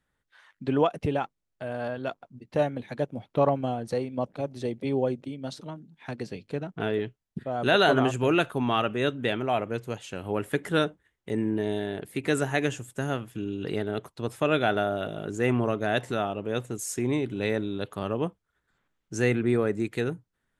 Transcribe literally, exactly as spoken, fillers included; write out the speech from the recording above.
دلوقتي لا. آه لا، بتعمل حاجات محترمة زي ماركات زي بي واي دي مثلا، حاجة زي كده. ايوه. لا لا، انا فباخدها مش بقول عندهم. لك هم عربيات بيعملوا عربيات وحشه، هو الفكره ان في كذا حاجه شفتها في ال... يعني انا كنت بتفرج على زي مراجعات للعربيات الصيني اللي هي الكهرباء، زي البي واي دي كده.